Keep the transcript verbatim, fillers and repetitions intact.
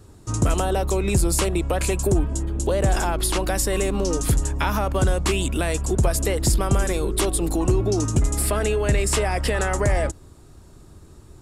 Mama la Colizo sendi patle cool. Where the apps won't sell move. I hop on a beat like Upa Stitch. My money totum kulu good. Funny when they say I cannot rap.